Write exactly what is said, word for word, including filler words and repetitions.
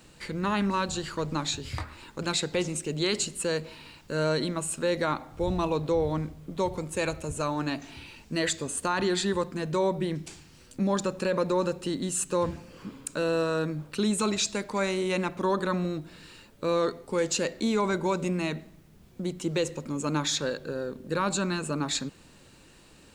najmlađih od, naših, od naše petrinjske dječice ima svega pomalo do, on, do koncerata za one nešto starije životne dobi. Možda treba dodati isto e, klizalište koje je na programu, e, koje će i ove godine biti besplatno za naše e, građane, za naše